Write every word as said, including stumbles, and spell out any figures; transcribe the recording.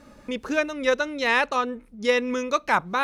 มีเพื่อนต้องเยอะตั้งแยะตอนเย็นมึงก็กลับบ้าน